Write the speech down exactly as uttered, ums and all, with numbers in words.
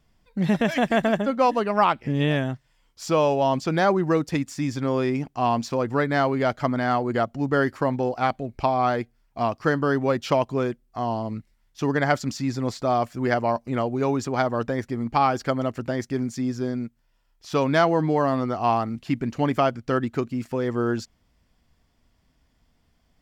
It took off like a rocket. Yeah. So um, so now we rotate seasonally. Um, so like right now we got coming out, we got blueberry crumble, apple pie, uh, cranberry white chocolate. Um, so we're gonna have some seasonal stuff. We have our, you know, we always will have our Thanksgiving pies coming up for Thanksgiving season. So now we're more on the on keeping twenty-five to thirty cookie flavors.